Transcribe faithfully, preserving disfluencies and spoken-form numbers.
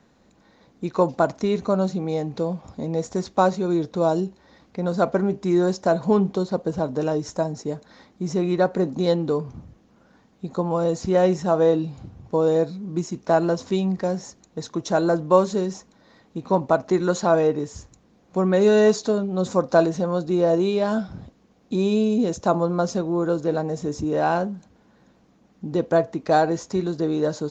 y compartir conocimiento en este espacio virtual que nos ha permitido estar juntos a pesar de la distancia y seguir aprendiendo. Y como decía Isabel, poder visitar las fincas, escuchar las voces y compartir los saberes. Por medio de esto nos fortalecemos día a día y estamos más seguros de la necesidad de practicar estilos de vida sostenibles.